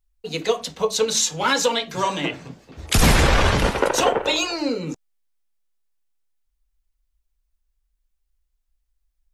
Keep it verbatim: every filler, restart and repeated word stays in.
You've got to put some swaz on it, Gromit. Top beans!